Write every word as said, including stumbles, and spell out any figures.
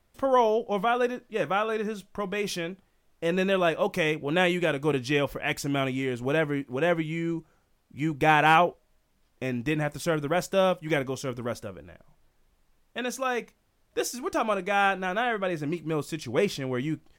parole or violated, yeah, violated his probation. And then they're like, okay, well, now you got to go to jail for X amount of years. Whatever whatever you you got out and didn't have to serve the rest of, you got to go serve the rest of it now. And it's like, this is, we're talking about a guy, now not everybody's a Meek Mill situation where you